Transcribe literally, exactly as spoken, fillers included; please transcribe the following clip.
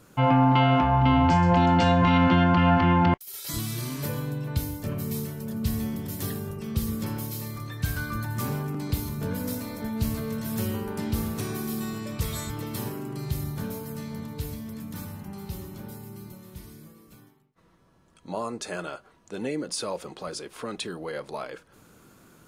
Montana. The name itself implies a frontier way of life.